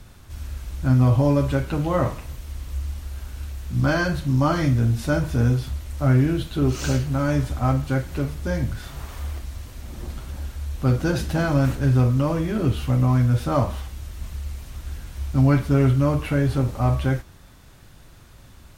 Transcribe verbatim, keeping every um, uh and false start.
and the whole objective world. Man's mind and senses are used to cognize objective things. But this talent is of no use for knowing the self, in which there is no trace of object